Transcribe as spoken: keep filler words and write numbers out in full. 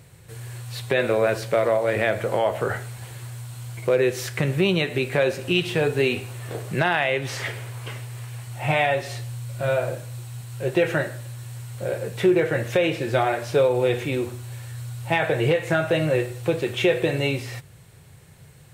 spindle. That's about all they have to offer. But it's convenient because each of the knives has uh, a different, uh, two different faces on it. So if you happen to hit something that puts a chip in these